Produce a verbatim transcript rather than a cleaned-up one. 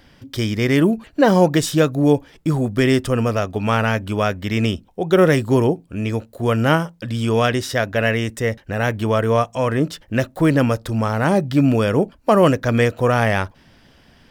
kĩirĩrĩru na honge ciaguo ihumbĩrĩtwo nĩ mathangũ ma rangi wa ngirini. Ũngĩrora igũrũ nĩ ũkuona riũa rĩcangararĩte na rangi warĩo wa orange, na kwĩna matu ma rangi mwerũ maroneka me kũraya.